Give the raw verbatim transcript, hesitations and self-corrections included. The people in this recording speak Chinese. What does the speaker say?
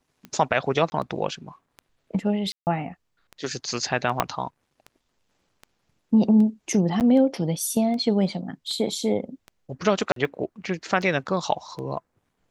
放白胡椒放的多是吗？你说是啥玩意儿？就是紫菜蛋黄汤。你你煮它没有煮的鲜是为什么？是是我不知道，就感觉国就是饭店的更好喝。